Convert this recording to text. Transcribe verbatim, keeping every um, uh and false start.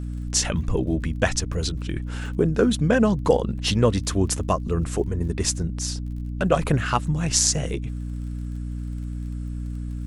temper will be better presently. When those men are gone," she nodded towards the butler and footmen in the distance, "and I can have my say."